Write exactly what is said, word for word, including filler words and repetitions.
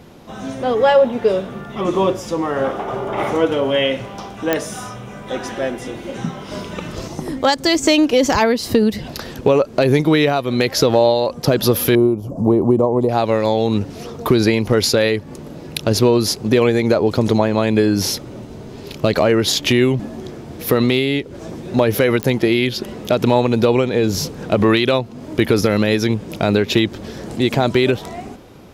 No, where would you go? I would go somewhere further away, less expensive. What do you think is Irish food? Well, I think we have a mix of all types of food. We, we don't really have our own cuisine per se. I suppose the only thing that will come to my mind is like Irish stew. For me, my favourite thing to eat at the moment in Dublin is a burrito because they're amazing and they're cheap. You can't beat it.